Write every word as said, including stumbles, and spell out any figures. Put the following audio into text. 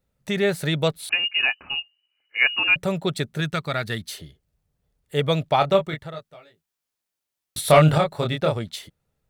ଥିରେ ଶ୍ରୀବତ୍ସଙ୍କୁ ଚିତ୍ରିତ କରାଯାଇଛି ଏବଂ ପାଦପୀଠର ତଳେ ଷଣ୍ଢ ଖୋଦିତ ହୋଇଛି ।